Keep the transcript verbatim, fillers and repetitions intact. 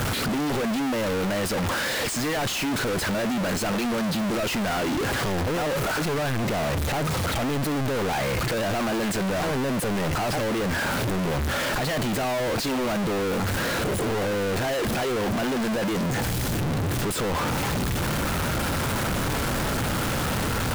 灵魂已经没有了那一种，直接要躯壳躺在地板上，灵魂已经不知道去哪里了。哦，而且他很屌哎，他团练最近都有来哎。对啊，他蛮认真的、啊，他很认真哎，他收敛，真的。他现在体操进步蛮多的，我他他有蛮认真在练的，不错。